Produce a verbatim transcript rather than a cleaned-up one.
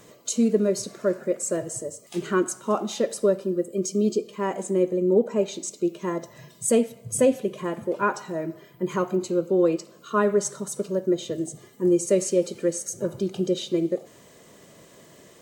to the most appropriate services. Enhanced partnerships working with intermediate care is enabling more patients to be cared, safe, safely cared for at home and helping to avoid high-risk hospital admissions and the associated risks of deconditioning.